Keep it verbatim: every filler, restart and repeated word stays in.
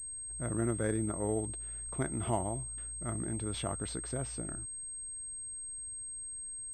uh, renovating the old Clinton Hall um, into the Shocker Success Center.